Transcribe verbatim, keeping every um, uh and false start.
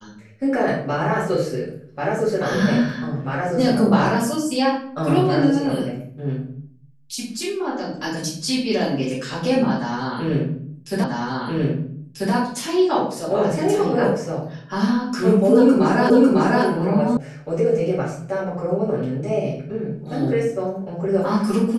그러니까 마라 소스. 마라 소스라고 해. 아, 어, 마라 그냥 그 소스라고 해. 마라 소스야? 어, 마라 소스라고 그러면은 해. 응, 집집마다, 아, 그러니까 집집이라는 게 이제 가게마다 응, 그다다 응. 그닥 차이가 없어, 어, 맛의 차이가 별로 차이가? 없어. 아, 어, 그렇구나. 그 모든, 모든 말하는, 음식이 다 어, 그런 거라서 어디가 되게 맛있다, 막 그런 건 없는데, 응, 난 어. 그랬어. 어, 그래서, 아, 그렇구나.